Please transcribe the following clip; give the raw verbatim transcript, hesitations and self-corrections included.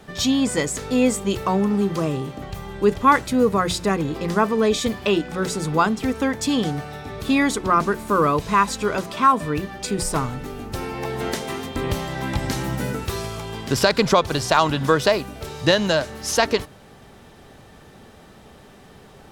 Jesus is the only way. With part two of our study in Revelation eight, verses one through thirteen, here's Robert Furrow, pastor of Calvary, Tucson. The second trumpet is sounded in verse eight. Then the second